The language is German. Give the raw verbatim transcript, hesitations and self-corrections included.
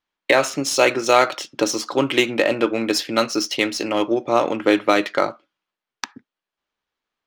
Erstens sei gesagt, dass es grundlegende Änderungen des Finanzsystems in Europa und weltweit gab.